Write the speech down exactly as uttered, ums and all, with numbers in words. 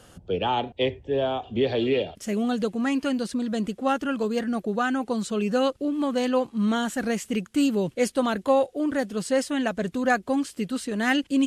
superar esta vieja idea. Según el documento, en dos mil veinticuatro el gobierno cubano consolidó un modelo más restrictivo. Esto marcó un retroceso en la apertura constitucional